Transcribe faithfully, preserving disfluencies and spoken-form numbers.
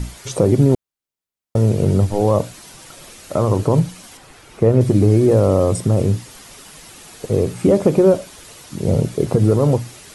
مش تعجبني يعني ان هو انا غلطان. كانت اللي هي اسمها ايه، آه، في اكله كده يعني كانت زمان